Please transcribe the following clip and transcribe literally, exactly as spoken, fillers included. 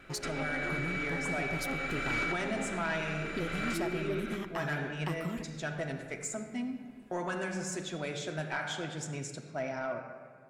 to learn over the years, like when it's my duty, when I'm needed to jump in and fix something, or when there's a situation that actually just needs to play out